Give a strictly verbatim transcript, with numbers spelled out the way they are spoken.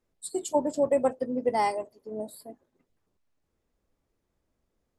उसके छोटे छोटे बर्तन भी बनाया करती थी मैं उससे।